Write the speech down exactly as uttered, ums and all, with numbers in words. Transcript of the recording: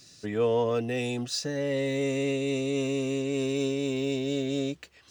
For your name's sake.